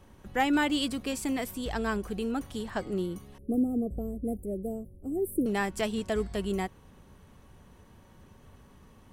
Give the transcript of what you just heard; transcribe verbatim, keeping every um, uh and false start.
Primary education asi angang khudingmakki hakni. Mama mapa natraga ahalsingna chahi taruk tagina